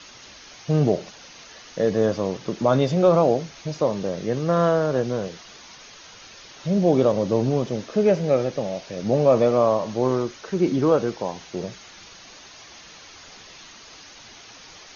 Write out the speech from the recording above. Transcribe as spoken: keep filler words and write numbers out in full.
행복에 대해서 또 많이 생각을 하고 했었는데, 옛날에는 행복이란 거 너무 좀 크게 생각을 했던 것 같아. 뭔가 내가 뭘 크게 이뤄야 될 것 같고,